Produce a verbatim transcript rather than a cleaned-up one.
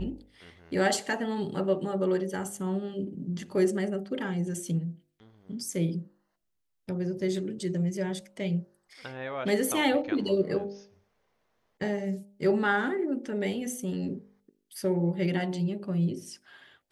E eu acho que tá tendo uma, uma valorização de coisas mais naturais, assim. Não Uhum. sei. Talvez eu esteja iludida, mas eu acho que tem. É, eu acho Mas que assim, tá um ah, eu pequeno cuido, eu, movimento, eu, sim. eu malho também, assim, sou regradinha com isso.